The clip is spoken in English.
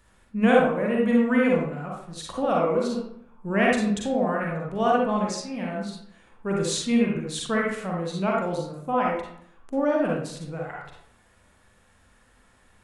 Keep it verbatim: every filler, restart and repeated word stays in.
No, it had been real enough. His clothes, rent and torn, and the blood upon his hands, where the skin had been scraped from his knuckles in the fight, bore evidence to that.